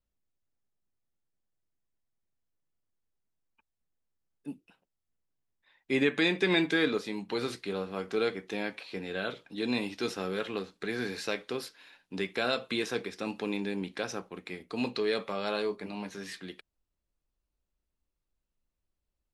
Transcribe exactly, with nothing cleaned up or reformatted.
Independientemente de los impuestos que la factura que tenga que generar, yo necesito saber los precios exactos de cada pieza que están poniendo en mi casa, porque ¿cómo te voy a pagar algo que no me estás explicando?